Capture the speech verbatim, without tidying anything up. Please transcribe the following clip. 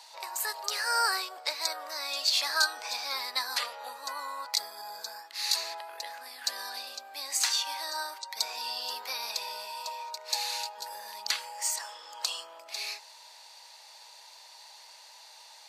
Em rất nhớ anh đến ngày chẳng thể nào ngủ được. Really, really miss you, baby. Ngỡ như rằng mình